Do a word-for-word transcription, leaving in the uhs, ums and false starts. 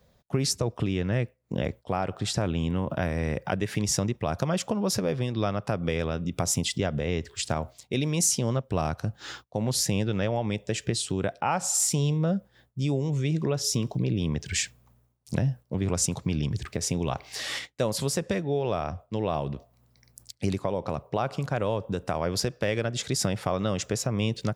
crystal clear, né? É claro, cristalino, é, a definição de placa. Mas quando você vai vendo lá na tabela de pacientes diabéticos e tal, ele menciona a placa como sendo, né, um aumento da espessura acima de um vírgula cinco milímetros. Né? um vírgula cinco milímetro, que é singular. Então, se você pegou lá no laudo, ele coloca lá placa em carótida e tal, aí você pega na descrição e fala, não, espessamento na